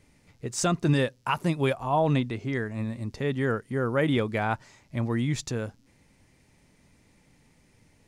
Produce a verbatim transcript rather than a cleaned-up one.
It's something that I think we all need to hear. And, and Ted, you're you're a radio guy, and we're used to